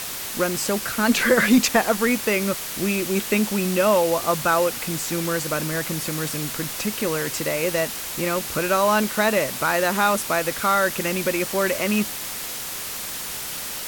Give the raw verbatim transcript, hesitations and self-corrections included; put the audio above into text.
runs so contrary to everything we, we think we know about consumers, about American consumers in particular today, that, you know, put it all on credit, buy the house, buy the car, can anybody afford any?